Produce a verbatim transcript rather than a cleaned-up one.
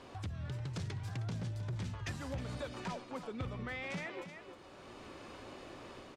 If your woman steps out with another man,